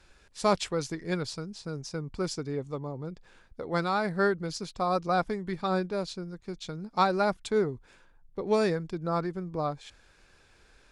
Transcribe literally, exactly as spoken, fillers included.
Such was the innocence and simplicity of the moment that when I heard Missus Todd laughing behind us in the kitchen, I laughed too, but William did not even blush.